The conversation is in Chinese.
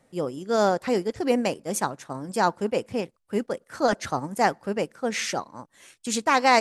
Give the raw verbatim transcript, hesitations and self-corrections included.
有一个它有一个特别美的小城叫魁北克魁北克城，在魁北克省，就是大概